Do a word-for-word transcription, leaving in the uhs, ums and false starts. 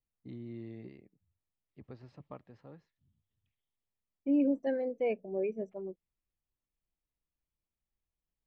y, y pues esa parte, ¿sabes? Sí, justamente como dices, como